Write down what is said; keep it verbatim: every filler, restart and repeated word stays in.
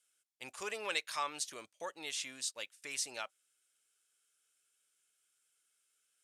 including when it comes to important issues like facing up.